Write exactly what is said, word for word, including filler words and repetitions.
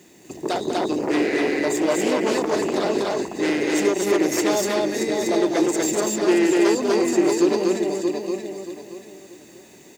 donde la ciudadanía puede entrar, si organizada la localización de todos los